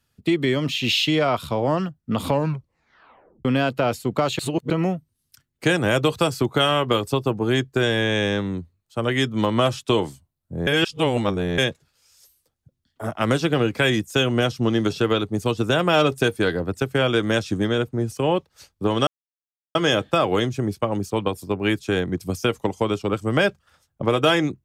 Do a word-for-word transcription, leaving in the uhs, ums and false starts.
אותי ביום שישי האחרון, נכון? נתוני התעסוקה שזרמו? כן, היה דוח תעסוקה בארצות הברית, אפשר להגיד, ממש טוב. יש נורמל. המשק האמריקאי ייצר מאה שמונים ושבע אלף משרות, שזה היה מעל הצפי אגב, הצפי היה ל-מאה שבעים אלף משרות, זה אומנם מעטה, רואים שמספר המשרות בארצות הברית שמתווסף כל חודש הולך ומת, אבל עדיין